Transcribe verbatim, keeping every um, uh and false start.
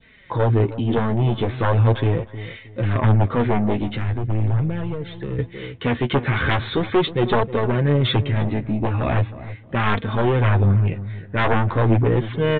کاد ایرانی که سالها توی آمریکا زندگی کرده به ایران برگشته، کسی که تخصصش نجات دادن شکنجه دیده ها از دردهای روانی، روانکاوی به اسم